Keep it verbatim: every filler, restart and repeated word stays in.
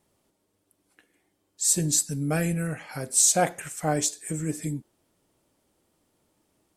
Since the miner had sacrificed everything